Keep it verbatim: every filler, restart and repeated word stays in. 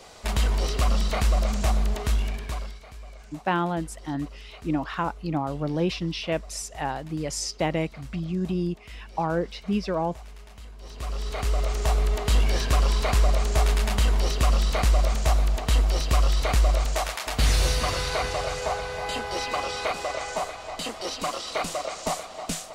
Balance and you know how you know our relationships, uh, the aesthetic, beauty, art, these are all